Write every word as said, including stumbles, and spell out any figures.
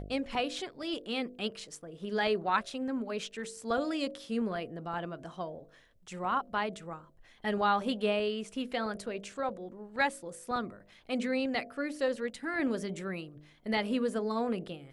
Impatiently and anxiously, he lay watching the moisture slowly accumulate in the bottom of the hole, drop by drop. And while he gazed, he fell into a troubled, restless slumber and dreamed that Crusoe's return was a dream and that he was alone again.